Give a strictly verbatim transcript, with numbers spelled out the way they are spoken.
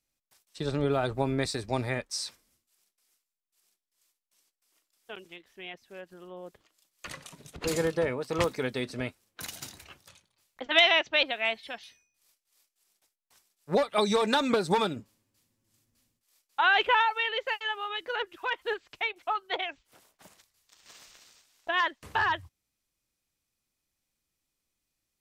She doesn't realise one misses, one hits. Don't jinx me, I swear to the Lord. What are you gonna do? What's the Lord gonna do to me? It's a bit of space, okay? Shush. What? Oh, your numbers, woman! I can't really say that, woman, because I'm trying to escape from this! Bad, bad!